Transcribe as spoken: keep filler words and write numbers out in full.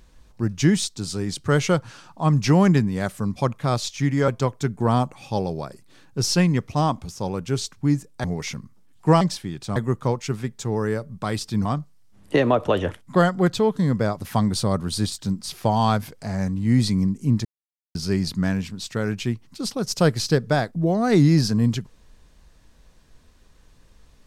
reduce disease pressure, I'm joined in the AFREN podcast studio by Doctor Grant Holloway, a senior plant pathologist with Horsham. Grant, thanks for your time. Agriculture Victoria, based in Lyme. Yeah, my pleasure. Grant, we're talking about the fungicide resistance five and using an integrated disease management strategy. Just let's take a step back. Why is an integrated